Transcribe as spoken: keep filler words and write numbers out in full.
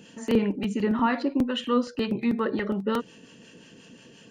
sehen, wie Sie den heutigen Beschluss gegenüber Ihren Bürgern